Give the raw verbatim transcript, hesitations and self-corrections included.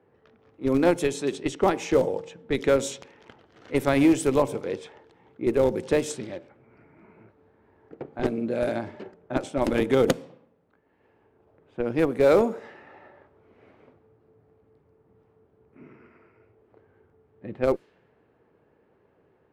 You'll notice that it's quite short, because if I used a lot of it, you'd all be tasting it. And uh, that's not very good. So here we go. It helps.